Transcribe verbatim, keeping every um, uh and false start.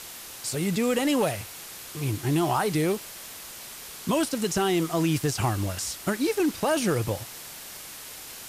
So you do it anyway. I mean, I know I do. Most of the time, a leaf is harmless, or even pleasurable.